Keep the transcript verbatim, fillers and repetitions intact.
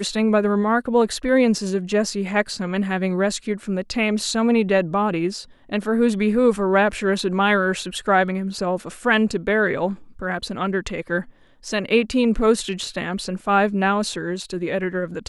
interesting by the remarkable experiences of Jesse Hexam in having rescued from the Thames so many dead bodies, and for whose behoof a rapturous admirer subscribing himself a friend to burial, perhaps an undertaker, sent eighteen postage stamps and five Nausers to the editor of the